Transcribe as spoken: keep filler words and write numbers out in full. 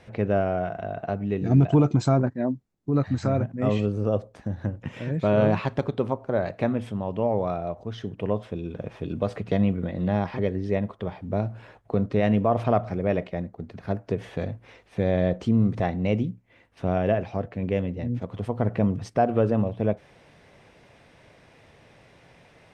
كده آه، قبل يا عم ال طولك مساعدك يا عم، طولك مساعدك اه ماشي. بالظبط. ماشي اه. فحتى كنت بفكر اكمل في الموضوع واخش بطولات في ال- في الباسكت، يعني بما انها حاجه لذيذه يعني كنت بحبها. كنت يعني بعرف العب، خلي بالك يعني كنت دخلت في في تيم بتاع النادي. فلا الحوار كان جامد يعني، فكنت بفكر اكمل، بس تعرف بقى زي ما قلت لك